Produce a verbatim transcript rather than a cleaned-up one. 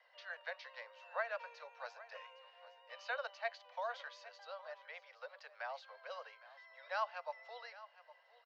adventure games right up until present day. Instead of the text parser system and maybe limited mouse mobility, you now have a fully